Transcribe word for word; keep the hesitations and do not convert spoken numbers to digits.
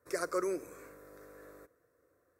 क्या करूं?